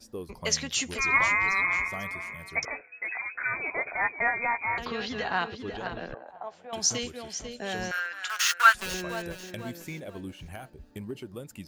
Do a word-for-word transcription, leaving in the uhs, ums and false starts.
those claims. Est-ce que tu peux... Scientists answer. Covid a influencé euh, ton choix de... And we've seen evolution happen. In Richard Lenski's